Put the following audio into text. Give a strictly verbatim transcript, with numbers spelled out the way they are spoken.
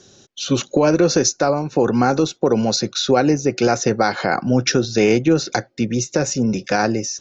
Sus cuadros estaban formados por homosexuales de clase baja, muchos de ellos activistas sindicales.